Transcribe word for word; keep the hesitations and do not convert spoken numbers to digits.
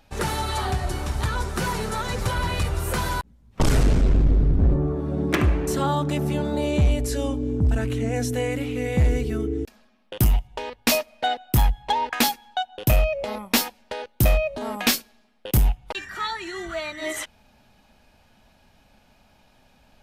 Talk if you need to, but I can't stay to hear you. We call you when it's